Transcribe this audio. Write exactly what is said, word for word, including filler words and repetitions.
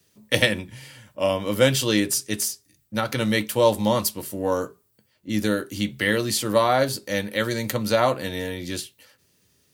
And um, eventually it's it's not going to make twelve months before either he barely survives and everything comes out and then he just